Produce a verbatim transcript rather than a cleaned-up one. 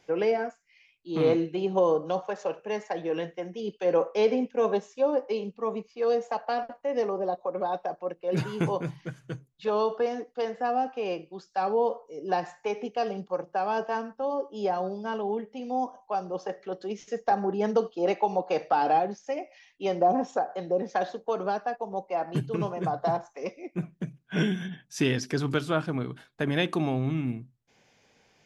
lo leas. Y hmm. él dijo, no fue sorpresa, yo lo entendí, pero él improvisó, improvisó esa parte de lo de la corbata, porque él dijo, yo pe pensaba que Gustavo, la estética le importaba tanto, y aún a lo último, cuando se explotó y se está muriendo, quiere como que pararse y enderezar, enderezar su corbata, como que a mí tú no me mataste. Sí, es que es un personaje muy... También hay como un...